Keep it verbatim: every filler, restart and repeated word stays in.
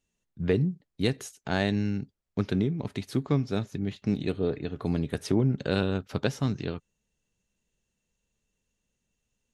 Wenn jetzt ein Unternehmen auf dich zukommt, sagt, sie möchten ihre ihre Kommunikation, äh, verbessern, ihre